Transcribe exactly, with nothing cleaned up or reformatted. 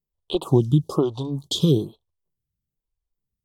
it would be prudent too.